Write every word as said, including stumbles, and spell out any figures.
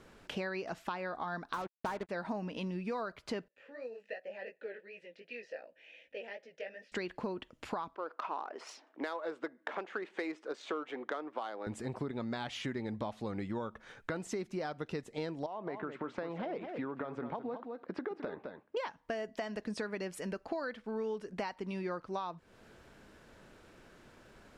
carry a firearm outside of their home in New York to prove that they had a good reason to do so. They had to demonstrate, quote, proper cause. Now, as the country faced a surge in gun violence, including a mass shooting in Buffalo, New York, gun safety advocates and lawmakers, lawmakers were saying, were saying hey, hey, fewer guns, guns in public, in public it's a good it's thing. A thing. Yeah, but then the conservatives in the court ruled that the New York law